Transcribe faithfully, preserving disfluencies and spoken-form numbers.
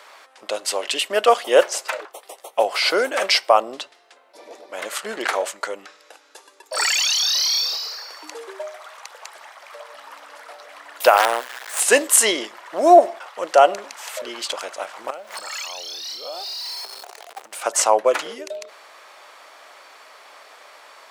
Und dann sollte ich mir doch jetzt auch schön entspannt meine Flügel kaufen können. Da sind sie! Uh, und dann fliege ich doch jetzt einfach mal nach Hause und verzauber die.